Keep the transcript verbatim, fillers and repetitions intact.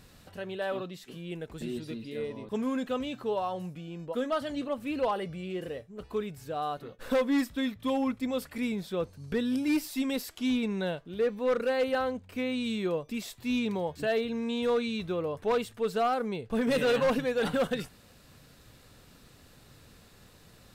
tremila euro di skin così sì, su due sì, piedi siamo... Come unico amico ha un bimbo. Come immagine di profilo ha le birre. Un alcolizzato. Ho visto il tuo ultimo screenshot. Bellissime skin. Le vorrei anche io. Ti stimo. Sei il mio idolo. Puoi sposarmi? Poi vedo le volte vedo le immagini.